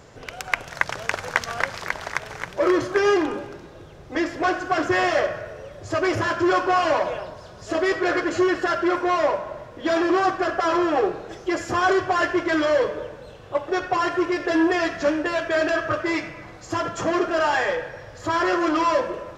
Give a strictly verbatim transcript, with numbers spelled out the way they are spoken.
और उस दिन मैं इस मंच पर से सभी साथियों को, सभी प्रगतिशील साथियों को यह अनुरोध करता हूं कि सारी पार्टी के लोग अपने पार्टी के डंडे, झंडे, बैनर, प्रतीक सब छोड़कर आए। सारे वो लोग